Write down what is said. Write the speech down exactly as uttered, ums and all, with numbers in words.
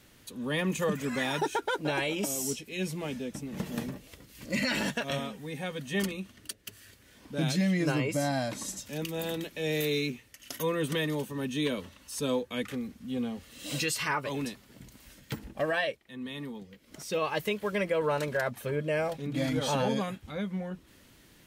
It's Ram Charger badge. Nice. Uh, which is my dick's nickname. uh, we have a Jimmy badge. The Jimmy is nice. The best. And then a owner's manual for my Geo. So I can, you know, just have it. Own it. All right. And manual it. So I think we're going to go run and grab food now. Uh, hold on. I have more.